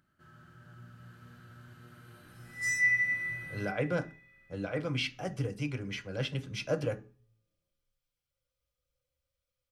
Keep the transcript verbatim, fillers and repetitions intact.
اللعيبه اللعيبه مش قادره تجري، مش ملاش نفس، مش قادره.